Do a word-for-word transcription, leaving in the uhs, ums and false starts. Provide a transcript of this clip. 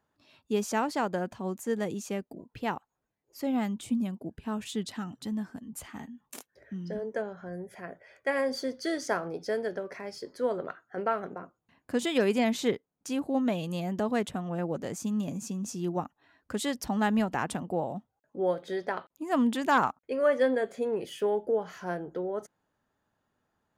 也小小的投资了一些股票。虽然去年股票市场真的很惨，嗯，真的很惨，但是至少你真的都开始做了嘛，很棒很棒。可是有一件事，几乎每年都会成为我的新年新希望，可是从来没有达成过哦。我知道。你怎么知道？因为真的听你说过很多次。